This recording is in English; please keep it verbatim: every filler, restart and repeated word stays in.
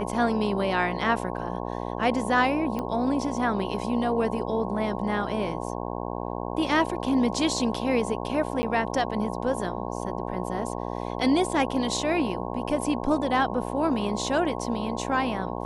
telling me we are in Africa. I desire you only to tell me if you know where the old lamp now is." "The African magician carries it carefully wrapped up in his bosom," said the princess, "and this I can assure you, because he pulled it out before me and showed it to me in triumph."